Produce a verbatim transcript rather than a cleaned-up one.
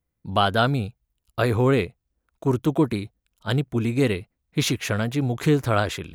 बादामी, ऐहोळे, कुर्तुकोटी आनी पुलिगेरे हीं शिक्षणाचीं मुखेल थळां आशिल्लीं.